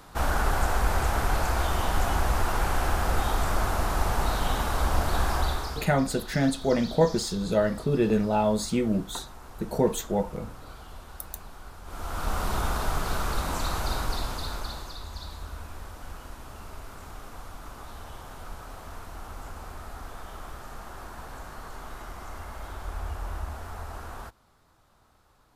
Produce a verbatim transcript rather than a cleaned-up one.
Accounts of transporting corpses are included in Lao's Yiwus, the corpse warper.